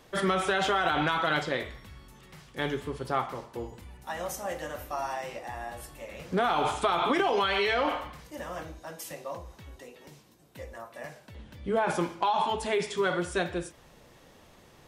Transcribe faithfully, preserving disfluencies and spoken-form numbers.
First mustache ride, I'm not gonna take. Andrew Fufutako. I also identify as gay. No, fuck, we don't want you. You know, I'm, I'm single, I'm dating, getting out there. You have some awful taste, whoever sent this.